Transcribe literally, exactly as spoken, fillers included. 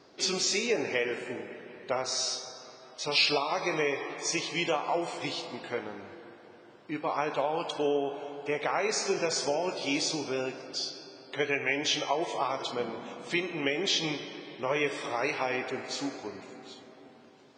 zum Sehen helfen, dass Zerschlagene sich wieder aufrichten können. Überall dort, wo der Geist und das Wort Jesu wirkt, können Menschen aufatmen, finden Menschen neue Freiheit und Zukunft.